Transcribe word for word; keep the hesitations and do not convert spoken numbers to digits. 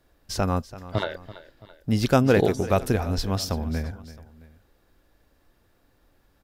したな、はい、にじかんぐらい結構がっつり話しましたもんね。